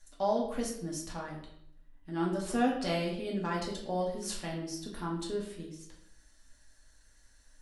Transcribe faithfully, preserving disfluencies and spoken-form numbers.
all Christmas-tide, and on the third day he invited all his friends to come to a feast.